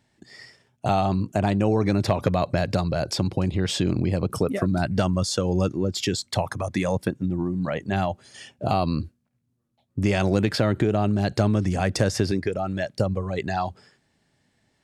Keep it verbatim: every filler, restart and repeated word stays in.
Um, and I know we're going to talk about Matt Dumba at some point here soon. We have a clip yep. from Matt Dumba, so let, let's just talk about the elephant in the room right now. Um, the analytics aren't good on Matt Dumba. The eye test isn't good on Matt Dumba right now.